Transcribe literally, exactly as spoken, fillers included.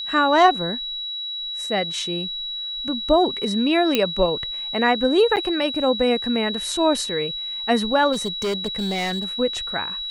"However," said she, "the boat is merely a boat, and I believe I can make it obey a command of sorcery, as well as it did the command of witchcraft."